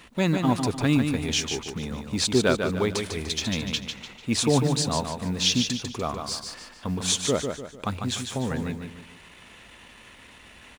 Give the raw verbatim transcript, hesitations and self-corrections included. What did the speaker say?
When, after paying for his short meal, he stood up and waited for his change, he saw himself in the sheet of glass and was struck by his foreign image.